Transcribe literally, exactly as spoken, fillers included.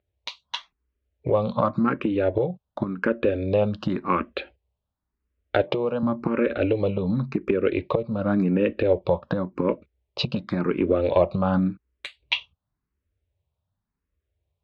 Wang ot ma kiyabo kun katen nen ki i ot. Ature ma pote alum alum kipito i koc ma rangine te opok te opok ci kiketo i wang ot man.